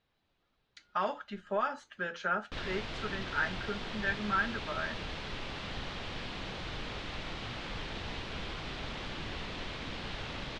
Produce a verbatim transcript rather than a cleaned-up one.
Auch die Forstwirtschaft trägt zu den Einkünften der Gemeinde bei.